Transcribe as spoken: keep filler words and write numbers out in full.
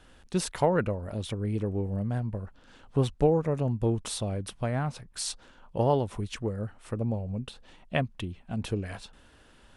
This corridor, as the reader will remember, was bordered on both sides by attics, all of which were, for the moment, empty and to let.